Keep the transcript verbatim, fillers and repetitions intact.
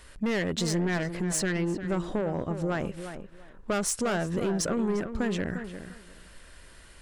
Marriage is a matter concerning the whole of life, whilst love aims only at pleasure.